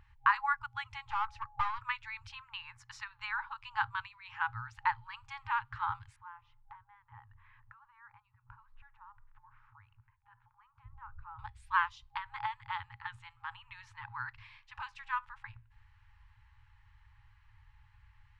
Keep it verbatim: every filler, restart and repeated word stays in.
I work with LinkedIn Jobs for all of my dream team needs, so they're hooking up money rehabbers at linkedin.com slash MNN. Go there and you can post your job for free. That's linkedin.com slash MNN, as in Money News Network, to post your job for free.